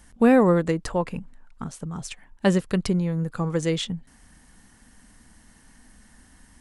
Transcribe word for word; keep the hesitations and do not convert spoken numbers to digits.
Where were they talking? Asked the master, as if continuing the conversation.